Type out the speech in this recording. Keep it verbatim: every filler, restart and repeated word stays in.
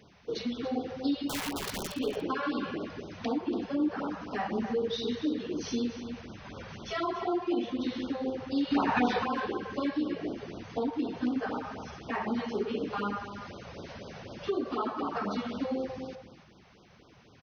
指出，一企业八亿元，同比增长百分之十四点七；交通运输支出一百二十八点三亿元，同比增长百分之九点八；住房保障支出